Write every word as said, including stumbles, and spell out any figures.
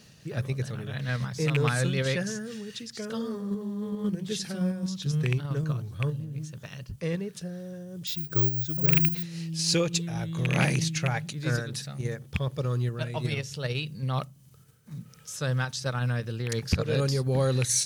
Yeah, I think it's only nine. No, my song, my lyrics. When she's gone, gone and this house just ain't oh, no God, home. My lyrics are bad. Anytime she goes away. away. Such a great track. It is and, a good song. Yeah, pop it on your radio. But obviously, not so much that I know the lyrics. Put of it, it on your wireless.